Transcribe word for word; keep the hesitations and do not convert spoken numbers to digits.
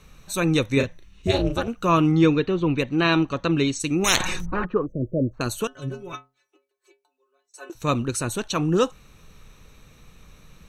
doanh nghiệp Việt. Hiện vẫn còn nhiều người tiêu dùng Việt Nam có tâm lý sính ngoại, ưa chuộng sản phẩm sản xuất ở nước ngoài. Sản phẩm được sản xuất trong nước